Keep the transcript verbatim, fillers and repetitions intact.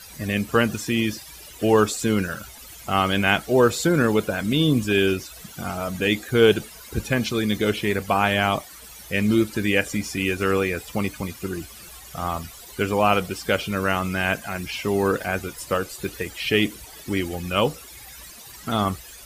and in parentheses, or sooner. Um, and that or sooner, what that means is uh, they could potentially negotiate a buyout and move to the S E C as early as twenty twenty-three. Um, there's a lot of discussion around that. I'm sure as it starts to take shape, we will know. Um,